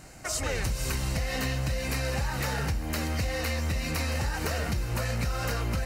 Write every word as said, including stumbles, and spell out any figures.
Anything could happen. Anything could happen. We're gonna